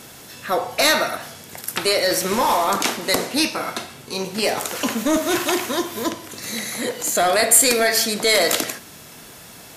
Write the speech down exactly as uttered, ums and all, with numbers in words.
However, there is more than paper in here. So let's see what she did.